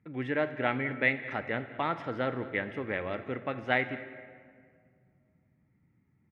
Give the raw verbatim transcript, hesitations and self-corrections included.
गुजरात ग्रामीण बँक खात्यांत पांच हजार रुपयांचो वेव्हार करपाक जाय तितलो